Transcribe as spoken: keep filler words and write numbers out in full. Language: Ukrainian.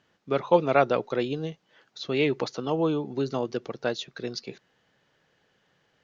Верховна Рада України своєю постановою визнала депортацію кримських татар.